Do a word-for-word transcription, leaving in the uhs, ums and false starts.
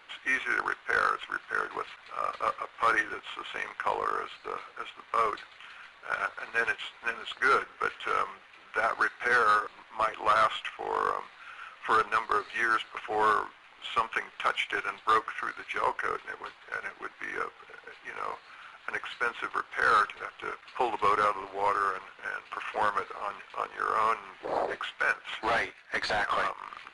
It's easy to repair. It's repaired with uh, a, a putty that's the same color as the as the boat, uh, and then it's then it's good. But um, that repair might last for um, for a number of years before something touched it and broke through the gel coat, and it would and it would be a you know an expensive repair to have to pull the boat out of the water and, and perform it on on your own expense. Right. Exactly. Um,